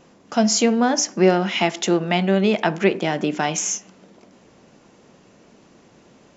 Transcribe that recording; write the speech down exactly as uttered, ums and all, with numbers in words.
consumers will have to manually upgrade their device